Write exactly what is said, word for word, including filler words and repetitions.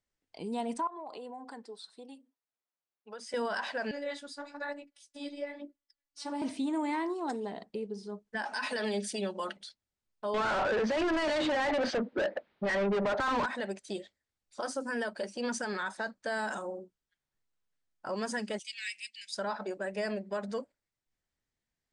يعني طعمه ايه؟ ممكن توصفي لي؟ بصي، هو احلى من العيش بصراحه يعني كتير يعني. شبه الفينو يعني ولا ايه بالظبط؟ لا، احلى من الفينو برضه. هو زي ما العيش العادي بس ب- يعني بيبقى طعمه احلى بكتير. خاصة لو كلتيه مثلا مع فتة او او مثلا كلتيه مع جبنة، بصراحة بيبقى جامد برضه.